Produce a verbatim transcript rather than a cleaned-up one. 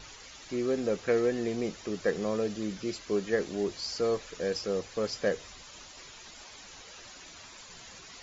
Given the current limit to technology, this project would serve as a first step.